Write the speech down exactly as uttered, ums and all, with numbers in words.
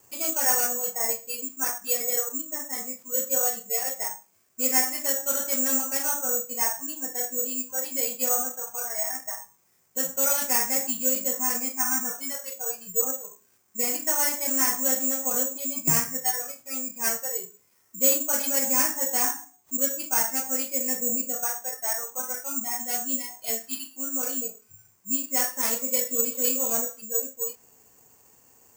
કેમ કરાવવાનું હોય તારીખ ત્રેવીસ માર્ચ બે હજાર ઓગણીસ ના સાંજે સુરત જવા નીકળ્યા હતા જે રાત્રે તસ્કરો તેમના મકાનમાં પ્રવેશી રાખોની હતા ચોરી કરી લઈ જવામાં સફળ રહ્યા હતા તસ્કરોએ ગાડા તિજોરી તથા અન્ય સામાન રફી દફે કરી દીધો હતો વહેલી સવારે તેમના આજુબાજુના પડોશીઓને જાણ થતા રમેશભાઈને જાણ કરી જૈન પરિવાર જાણ થતા સુરતથી પાછા ફરી તેમના ઘરની તપાસ કરતા રોકડ રકમ દાન દાગીના એલસીડી કુલ મળીને વીસ લાખ સાહીઠ હજાર ચોરી થઈ હોવાનું તિજોરી પોલીસ